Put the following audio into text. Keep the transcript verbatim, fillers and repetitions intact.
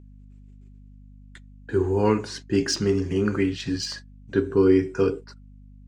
The world speaks many languages, the boy thought.